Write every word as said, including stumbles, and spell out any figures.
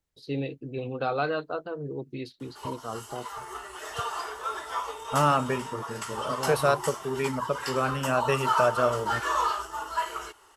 उसी में गेहूं डाला जाता था, फिर वो पीस पीस के निकालता था। हाँ बिल्कुल बिल्कुल, आपके साथ तो पूरी मतलब पुरानी यादें ही ताजा हो गई।